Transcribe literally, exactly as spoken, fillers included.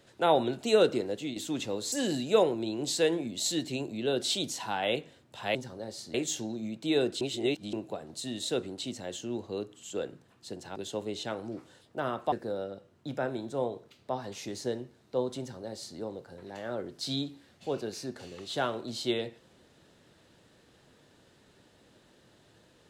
那我们的第二点的具体诉求，日用民生与视听娱乐器材排常在使排除于第二情形的管制射频器材输入核准审查的收费项目。那这个一般民众，包含学生，都经常在使用的，可能蓝牙耳机，或者是可能像一些